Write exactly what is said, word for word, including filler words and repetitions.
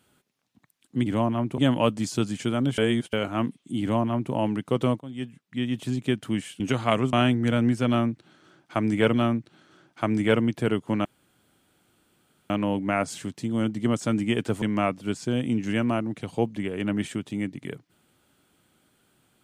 ایران هم تو میگم عادی سازی شدنش هم ایران هم تو آمریکا تا کن یه،, یه،, یه چیزی که توش اینجا هر روز بنگ میرن میزنن همدیگه رو من همدیگه رو میترکونن و ماس شوتینگ و دیگه مثلا دیگه اتفاق مدرسه اینجوری هم معلوم که خب دیگه اینم یه شوتینگ دیگه